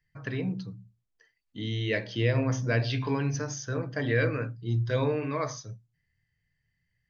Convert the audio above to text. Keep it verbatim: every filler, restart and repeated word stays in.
Trento, e aqui é uma cidade de colonização italiana, então, nossa,